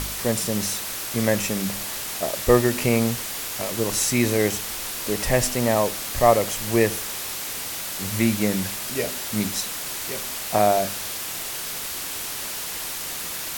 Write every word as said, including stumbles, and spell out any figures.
For instance, you mentioned uh, Burger King, uh, Little Caesars. They're testing out products with vegan yeah. meats. Yeah. Uh,